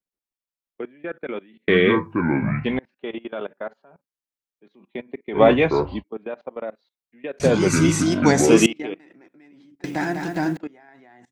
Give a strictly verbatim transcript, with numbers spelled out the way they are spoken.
Pues yo ya te lo dije, ¿eh? Tienes que ir a la casa, es urgente que vayas y pues ya sabrás. Yo ya te Sí, sí, advertí, sí, pues te sí, sí, ya dije. me, me- me dijiste tanto, tanto, ya, ya.